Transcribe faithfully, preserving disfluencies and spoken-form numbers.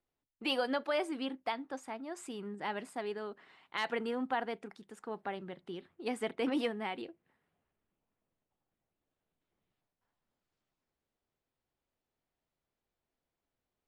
Digo, no puedes vivir tantos años sin haber sabido, aprendido un par de truquitos como para invertir y hacerte millonario.